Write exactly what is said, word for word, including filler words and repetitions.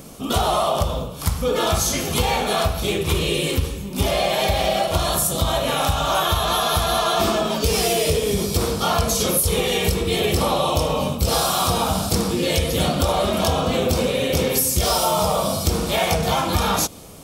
Но в наших венах кипит небо славян, и от чертей берегов до ледяной